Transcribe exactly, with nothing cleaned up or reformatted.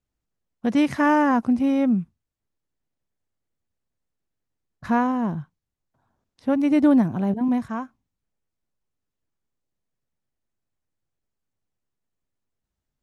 สวัสดีค่ะคุณทีมค่ะช่วงนี้ได้ดูหนังอะไรบ้างไหมคะ